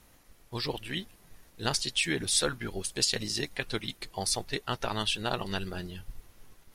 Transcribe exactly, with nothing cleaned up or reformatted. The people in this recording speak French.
Aujourd'hui, l'Institut est le seul bureau spécialisé catholique en santé internationale en Allemagne.